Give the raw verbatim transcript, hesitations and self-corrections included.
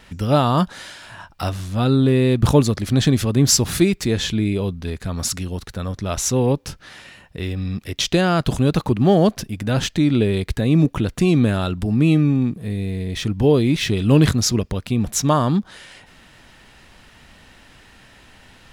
סדרה, אבל uh, בכל זאת, לפני שנפרדים סופית, יש לי עוד uh, כמה סגירות קטנות לעשות. Um, את שתי התוכניות הקודמות הקדשתי לקטעים מוקלטים מהאלבומים uh, של בוי, שלא נכנסו לפרקים עצמם,